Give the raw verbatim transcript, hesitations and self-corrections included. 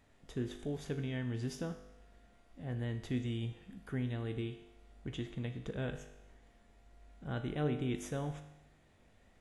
to this four seventy ohm resistor, and then to the green L E D, which is connected to earth. Uh, the L E D itself